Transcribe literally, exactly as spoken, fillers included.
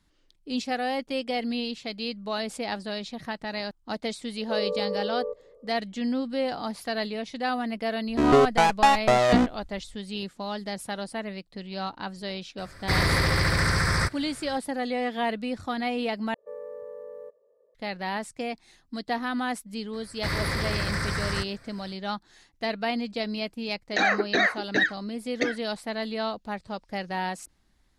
این شرایط گرمی شدید باعث افزایش خطر آتش سوزی های جنگلات در جنوب استرالیا شده و نگرانی ها درباره شش آتش سوزی فعال در سراسر ویکتوریا افزایش یافته است. پلیس استرالیای غربی خانه یک مرد کرده است که متهم است دیروز یک وسیله انفجاری احتمالی را در بین جمعیت یک تجمع مسالمت آمیز روز استرالیا پرتاب کرده است.